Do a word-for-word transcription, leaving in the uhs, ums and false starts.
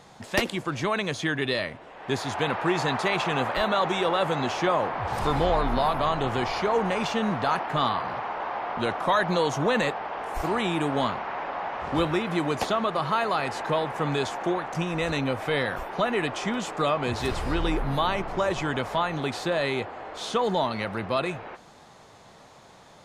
Thank you for joining us here today. This has been a presentation of M L B eleven The Show. For more, log on to the show nation dot com. The Cardinals win it three to one. We'll leave you with some of the highlights culled from this fourteen inning affair. Plenty to choose from, as it's really my pleasure to finally say, so long, everybody.